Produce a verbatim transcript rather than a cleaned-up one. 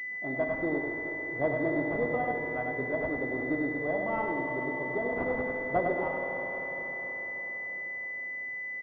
And that too, it has many children, like the blessing that was given to Abraham in the book of Genesis, doesn't happen.